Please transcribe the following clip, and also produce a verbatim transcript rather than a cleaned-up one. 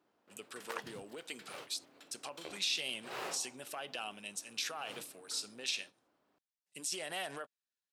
the proverbial whipping post to publicly shame, signify dominance, and try to force submission. In C N N,